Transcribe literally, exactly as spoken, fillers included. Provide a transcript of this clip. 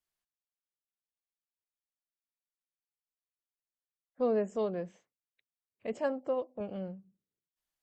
そうです、そうです。え、ちゃんと、うんうん。